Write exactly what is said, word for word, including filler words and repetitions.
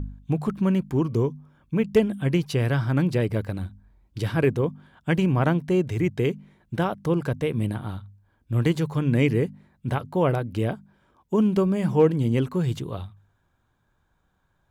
ᱢᱩᱠᱩᱴᱢᱚᱱᱤᱯᱩᱨ ᱫᱚ ᱢᱤᱫᱴᱮᱱ ᱟᱹᱰᱤ ᱪᱮᱦᱨᱟᱱᱟᱜ ᱡᱟᱭᱜᱟ ᱠᱟᱱᱟ ᱡᱟᱦᱟᱸ ᱨᱮᱫᱚ ᱟᱹᱰᱤ ᱢᱟᱨᱟᱝᱛᱮ ᱫᱷᱤᱨᱤᱛᱮ ᱫᱟᱜ ᱛᱚᱞ ᱠᱟᱛᱮ ᱢᱮᱱᱟᱜᱼᱟ ᱾ ᱱᱚᱸᱰᱮ ᱡᱚᱠᱷᱚᱱ ᱱᱟᱹᱭ ᱨᱮ ᱫᱟᱜ ᱠᱚ ᱟᱲᱟᱜᱽ ᱜᱮᱭᱟ ᱩᱱ ᱫᱚᱢᱮ ᱦᱚᱲ ᱧᱮᱧᱮᱞ ᱠᱚ ᱦᱤᱡᱩᱜᱼᱟ ᱾